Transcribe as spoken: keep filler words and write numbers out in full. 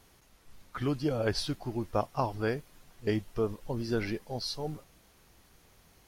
Claudia est secourue par Harvey et ils peuvent envisager ensemble